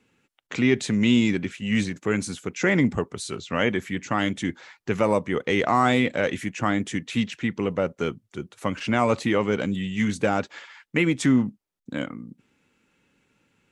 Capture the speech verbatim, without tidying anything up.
clear to me that if you use it, for instance, for training purposes, right? If you're trying to develop your A I, uh, if you're trying to teach people about the, the functionality of it, and you use that maybe to um,